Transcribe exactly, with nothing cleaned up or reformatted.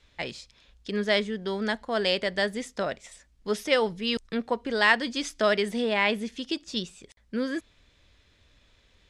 que nos ajudou na coleta das histórias. Você ouviu um compilado de histórias reais e fictícias. Nos